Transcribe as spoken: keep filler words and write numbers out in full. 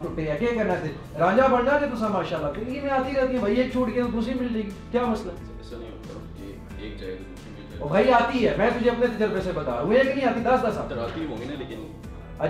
तो क्या क्या करना है रांझा बनना है तुसा माशाल्लाह तो ये में आती रहती है भाई एक छूट के तो दूसरी मिल जाएगी क्या मसला ऐसा नहीं होता ये एक जाए तो दूसरी मिल जाए ओ भाई आती है मैं तुझे अपने तजुर्बे से बता रहा हूं ये कि नहीं आती दस दस आती होंगी ना लेकिन